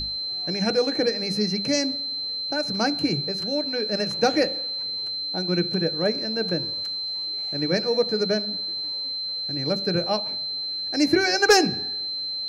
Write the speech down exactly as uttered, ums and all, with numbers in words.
And he had a look at it and he says, you ken, that's manky. It's worn out and it's dug it. I'm going to put it right in the bin. And he went over to the bin and he lifted it up and he threw it in the bin.